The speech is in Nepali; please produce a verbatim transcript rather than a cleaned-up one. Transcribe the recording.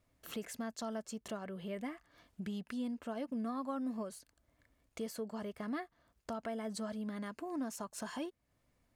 फ्लिक्समा चलचित्रहरू हेर्दा भिपिएन प्रयोग नगर्नुहोस्। त्यसो गरेकामा तपाईँलाई जरिमाना पो हुन सक्छ है।